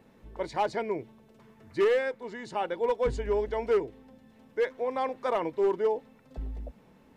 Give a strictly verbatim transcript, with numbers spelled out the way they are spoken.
ਪ੍ਰਸ਼ਾਸਨ ਨੂੰ, ਜੇ ਤੁਸੀਂ ਸਾਡੇ ਕੋਲੋਂ ਕੋਈ ਸਹਿਯੋਗ ਚਾਹੁੰਦੇ ਹੋ ਤੇ ਉਹਨਾਂ ਨੂੰ ਘਰਾਂ ਨੂੰ ਤੋੜ ਦਿਓ।